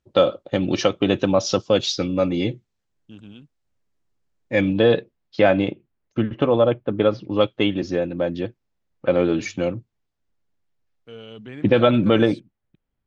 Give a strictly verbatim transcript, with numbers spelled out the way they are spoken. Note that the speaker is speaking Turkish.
Bu da hem uçak bileti masrafı açısından iyi, Hı hı. hem de yani kültür olarak da biraz uzak değiliz yani bence. Ben öyle Hı hı. düşünüyorum. Ee, Bir benim de bir ben böyle arkadaş...